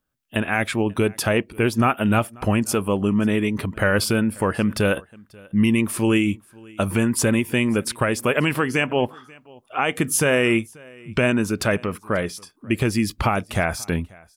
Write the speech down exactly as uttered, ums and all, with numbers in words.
an actual good type, there's not enough points of illuminating comparison for him to meaningfully evince anything that's Christ-like. I mean, for example, I could say Ben is a type of Christ because he's podcasting.